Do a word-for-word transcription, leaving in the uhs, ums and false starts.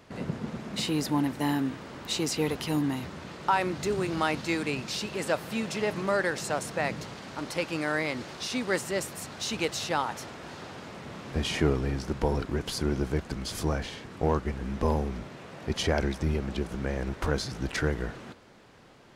She's one of them. She's here to kill me. I'm doing my duty. She is a fugitive murder suspect. I'm taking her in. She resists, she gets shot. As surely as the bullet rips through the victim's flesh, organ, and bone, it shatters the image of the man who presses the trigger.